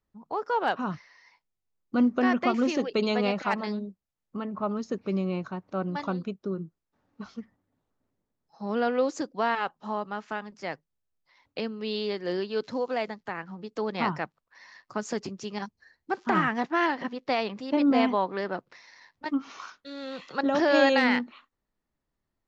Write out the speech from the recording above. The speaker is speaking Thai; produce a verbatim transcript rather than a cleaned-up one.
โอ้ยก็แบบค่ะมันเป็นก็ความรู้ได้ฟีสึกเป็นยังลอีกบรไงคะมันรยากาศหนึ่งมันความรู้สึกเป็นยังไงคะตอนมัน คอนพี่ตูนโหเรารู้สึกว่าพอมาฟังจากเอ็มวีหรือ YouTube อะไรต่างๆของพี่ตูนเนี่ยกับค่ะคอนเสิร์ตจริงๆอะมันต่างกัค่ะนมากค่ะพี่แต่อย่างที่ใช่ไหม พี่แต่บอกเลยแบบมันอืมมันเพลิแล้วเพลงนอะ